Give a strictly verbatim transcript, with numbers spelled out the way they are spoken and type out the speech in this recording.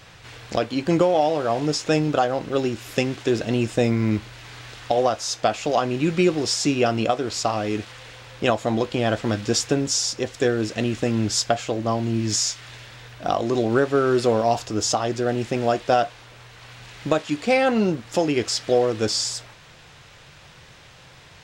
Like, you can go all around this thing, but I don't really think there's anything all that special. I mean, you'd be able to see on the other side, you know, from looking at it from a distance, if there's anything special down these uh, little rivers or off to the sides or anything like that. But you can fully explore this